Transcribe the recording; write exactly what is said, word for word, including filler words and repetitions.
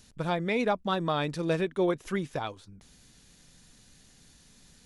but I made up my mind to let it go at three thousand.